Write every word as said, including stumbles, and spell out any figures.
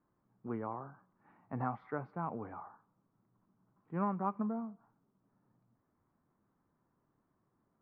we are and how stressed out we are. Do you know what I'm talking about?